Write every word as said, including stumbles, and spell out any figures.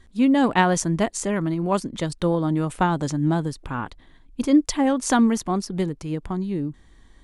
You know, Alison, that ceremony wasn't just all on your father's and mother's part. It entailed some responsibility upon you.